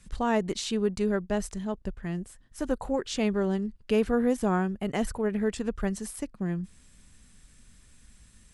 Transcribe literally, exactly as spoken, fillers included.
replied that she would do her best to help the prince, so the court chamberlain gave her his arm and escorted her to the prince's sick room.